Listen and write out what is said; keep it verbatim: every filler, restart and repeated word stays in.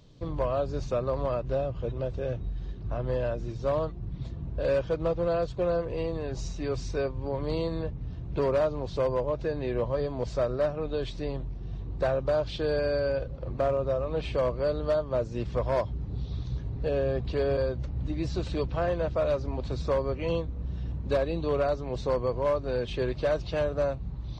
با عرض سلام و ادب خدمت همه عزیزان، خدمتتون عرض کنم این سی و سومین دوره از مسابقات نیروهای مسلح رو داشتیم در بخش برادران شاغل و وظیفه ها که دویست و سی و پنج نفر از متسابقین در این دوره از مسابقات شرکت کردند